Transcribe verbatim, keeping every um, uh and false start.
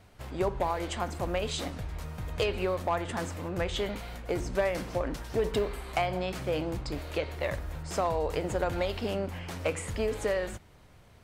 your body transformation. If your body transformation is very important, you'll do anything to get there. So instead of making excuses,